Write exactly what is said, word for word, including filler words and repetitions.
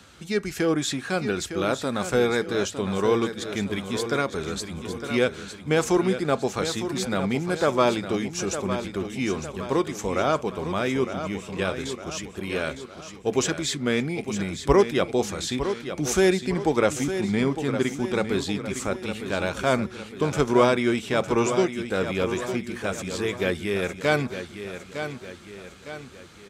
Η επιθεώρηση Handelsblatt αναφέρεται στον ρόλο της Κεντρικής Τράπεζας στην Τουρκία με αφορμή την απόφασή της να μην μεταβάλει το ύψος των επιτοκίων για πρώτη φορά από το Μάιο του δύο χιλιάδες είκοσι τρία. Όπως επισημαίνει, είναι η πρώτη απόφαση που φέρει την υπογραφή του νέου κεντρικού τραπεζίτη Φατίχ Καραχάν. Τον Φεβρουάριο είχε απροσδόκητα διαδεχθεί τη Χαφιζέ Γκαγέ Ερκάν